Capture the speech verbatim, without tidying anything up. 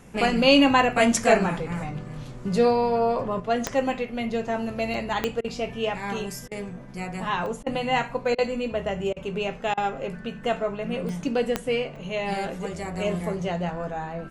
पर मेन हमारा पंचकर्मा ट्रीटमेंट, जो पंचकर्मा ट्रीटमेंट जो था, हमने मैंने नाड़ी परीक्षा की आपकी, उससे ज्यादा हाँ उससे मैंने आपको पहले दिन ही बता दिया कि भाई आपका पित्त का प्रॉब्लम है, उसकी वजह से हेयर फॉल ज्यादा हो रहा है।